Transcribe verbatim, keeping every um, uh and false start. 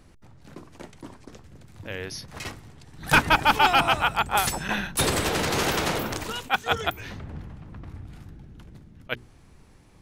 There it is. Stop shooting me!